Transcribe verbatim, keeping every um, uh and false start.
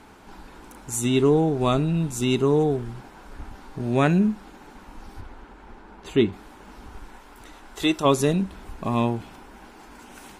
zero one zero one three three thousand uh,